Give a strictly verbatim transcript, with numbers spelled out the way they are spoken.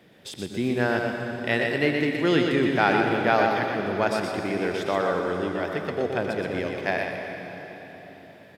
Medina, and, and they, they really do, God, even a guy like Hector in the West, he could be either a starter or a reliever. I think the bullpen's going to be okay.